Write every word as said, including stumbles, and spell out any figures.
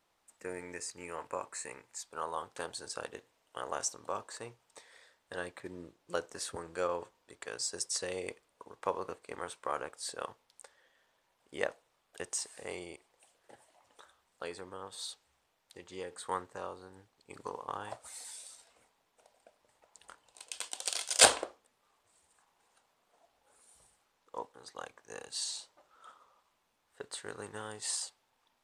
doing this new unboxing. It's been a long time since I did my last unboxing, and I couldn't let this one go because it's a Republic of Gamers product. So yep, it's a laser mouse, the G X one thousand Eagle Eye. Opens like this, fits really nice.